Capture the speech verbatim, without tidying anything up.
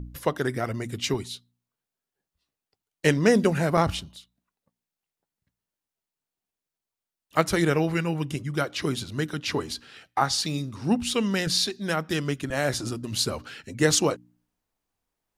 motherfucker, they got to make a choice. And men don't have options. I tell you that over and over again. You got choices. Make a choice. I seen groups of men sitting out there making asses of themselves. And guess what?